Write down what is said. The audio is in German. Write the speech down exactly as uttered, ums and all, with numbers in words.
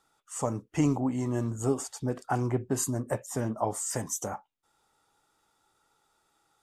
von Pinguinen wirft mit angebissenen Äpfeln auf Fenster.